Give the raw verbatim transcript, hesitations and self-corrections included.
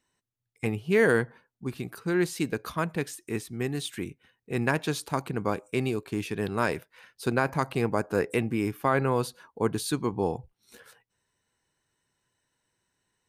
And here we can clearly see the context is ministry and not just talking about any occasion in life. So not talking about the N B A finals or the Super Bowl.